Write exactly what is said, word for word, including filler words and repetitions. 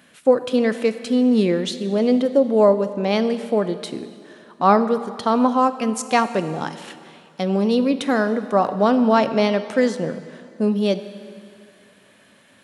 Fourteen or fifteen years he went into the war with manly fortitude, armed with the tomahawk and scalping knife, and when he returned, brought one white man a prisoner, whom he had